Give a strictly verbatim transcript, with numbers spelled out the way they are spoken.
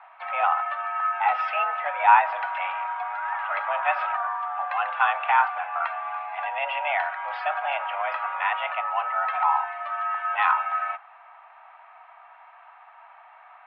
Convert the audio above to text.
Beyond, as seen through the eyes of Dave, a frequent visitor, a one-time cast member, and an engineer who simply enjoys the magic and wonder of it all. Now,